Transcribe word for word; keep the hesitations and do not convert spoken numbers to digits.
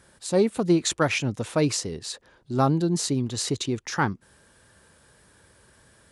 Save for the expression of the faces, London seemed a city of tramp.